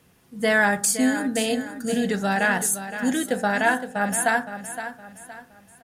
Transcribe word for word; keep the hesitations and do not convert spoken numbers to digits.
There are two main Gurudwaras, Gurudwara Ramsar